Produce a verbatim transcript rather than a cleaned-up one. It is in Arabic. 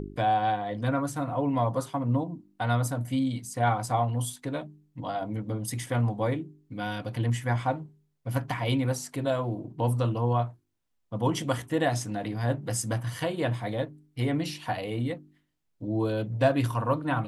فان انا مثلا اول ما بصحى من النوم، انا مثلا في ساعه ساعه ونص كده ما ما بمسكش فيها الموبايل، ما بكلمش فيها حد، بفتح عيني بس كده وبفضل اللي هو، ما بقولش بخترع سيناريوهات، بس بتخيل حاجات هي مش حقيقيه، وده بيخرجني عن